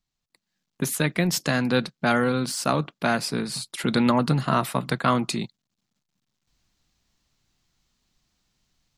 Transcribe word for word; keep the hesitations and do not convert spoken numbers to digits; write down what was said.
The second standard parallel south passes through the northern half of the county.